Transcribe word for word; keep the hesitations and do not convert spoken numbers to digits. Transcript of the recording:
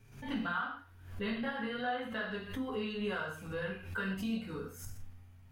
the map, Linda realized that the two areas were contiguous.